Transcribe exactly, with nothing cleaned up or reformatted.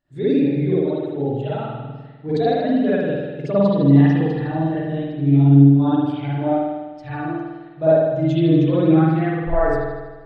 Really, you do a wonderful job. Which I think that it's almost a natural talent, I think, to be on, on camera talent. But did you enjoy the on camera part?